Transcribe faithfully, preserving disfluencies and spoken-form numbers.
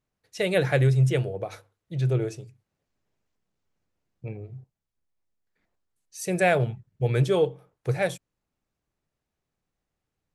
现在应该还流行建模吧，一直都流行。嗯，现在我们我们就不太需